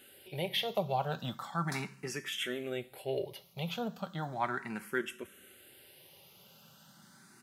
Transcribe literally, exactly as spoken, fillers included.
make sure the water that you carbonate is extremely cold. Make sure to put your water in the fridge before